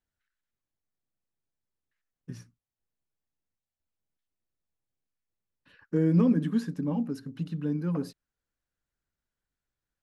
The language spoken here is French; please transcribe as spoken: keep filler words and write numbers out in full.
Euh, non, mais du coup, c'était marrant parce que Peaky Blinder aussi.